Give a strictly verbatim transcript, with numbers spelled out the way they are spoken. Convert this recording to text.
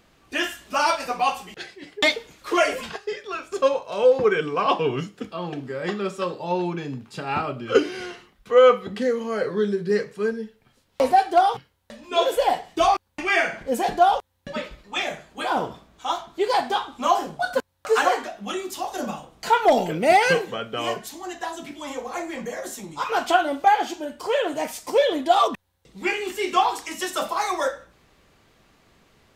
This live is about to be crazy. He looks so old and lost. Oh god, he looks so old and childish. Bro, but Kevin Hart really that funny? Is that dog? No. What is that? Dog where? Is that dog? Wait, where? Where? No. Huh? You got dog? No. What the f is I that? Don't, what are you talking about? Come on, man. My dog. We have two hundred thousand people in here. Why are you embarrassing me? I'm not trying to embarrass you, but clearly, that's clearly dog. Where do you see dogs? It's just a firework.